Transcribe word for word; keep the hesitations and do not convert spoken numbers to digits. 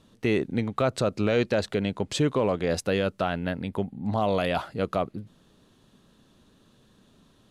niin kuin katsoa, että löytäisikö niin kuin psykologiasta jotain niin kuin malleja, joka